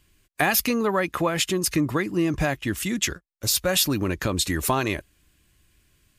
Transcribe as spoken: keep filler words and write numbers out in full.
Asking the right questions can greatly impact your future, especially when it comes to your finance.